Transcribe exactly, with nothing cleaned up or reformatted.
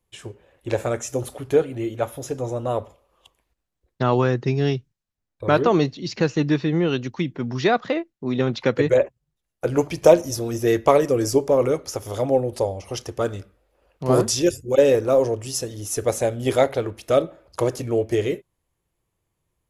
Chaud. Il a fait un accident de scooter, il est, il a foncé dans un arbre. Ah ouais, dinguerie. T'as Mais attends, vu? mais il se casse les deux fémurs et du coup, il peut bouger après? Ou il est Eh handicapé? ben, à l'hôpital, ils ont, ils avaient parlé dans les haut-parleurs, ça fait vraiment longtemps, hein, je crois que j'étais pas né. Pour Ouais. dire, ouais, là aujourd'hui, ça- il s'est passé un miracle à l'hôpital, parce qu'en fait, ils l'ont opéré.